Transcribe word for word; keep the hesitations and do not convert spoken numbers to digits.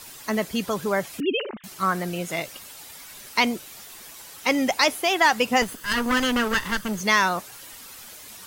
and the people who are feeding on the music. And and I say that because I want to know what happens now.